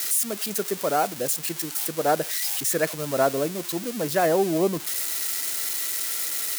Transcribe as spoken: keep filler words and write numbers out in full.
décima quinta temporada, décima quinta temporada que será comemorada lá em outubro, mas já é o ano